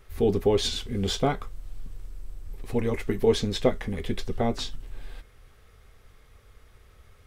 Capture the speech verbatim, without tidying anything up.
for the voice in the stack, for the Ultra Beat voice in the stack connected to the pads.